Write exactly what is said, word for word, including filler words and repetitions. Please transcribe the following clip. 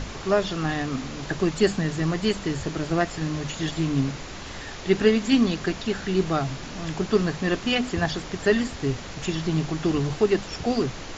отлаженное такое тесное взаимодействие с образовательными учреждениями. При проведении каких-либо культурных мероприятий наши специалисты учреждений культуры выходят в школы